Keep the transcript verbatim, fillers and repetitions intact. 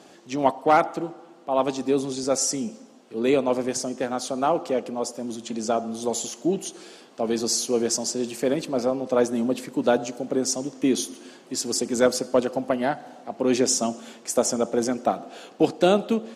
de um a quatro, a palavra de Deus nos diz assim. Eu leio a Nova Versão Internacional, que é a que nós temos utilizado nos nossos cultos. Talvez a sua versão seja diferente, mas ela não traz nenhuma dificuldade de compreensão do texto. E se você quiser, você pode acompanhar a projeção que está sendo apresentada. Portanto,